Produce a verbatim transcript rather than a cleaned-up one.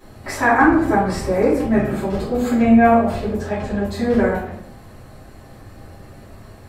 Extra aandacht aan besteedt met bijvoorbeeld oefeningen of je betrekt de natuur